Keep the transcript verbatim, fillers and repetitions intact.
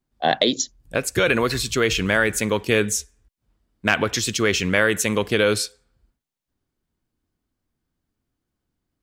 uh, eight. That's good. And what's your situation? Married, single, kids? Matt, what's your situation? Married, single, kiddos?